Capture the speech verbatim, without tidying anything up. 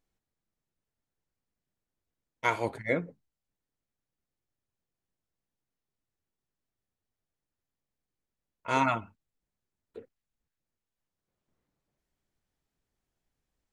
Ach, okay. Ah,